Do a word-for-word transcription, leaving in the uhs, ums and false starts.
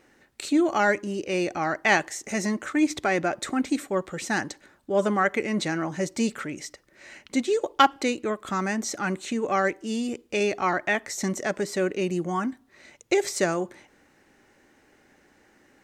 Q R E A R X has increased by about twenty-four percent, while the market in general has decreased. Did you update your comments on Q R E A R X since episode eighty-one? If so,